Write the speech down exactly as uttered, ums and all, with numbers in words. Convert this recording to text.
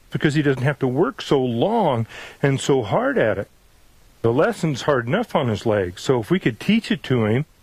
because he doesn't have to work so long and so hard at it. The lesson's hard enough on his legs, so if we could teach it to him,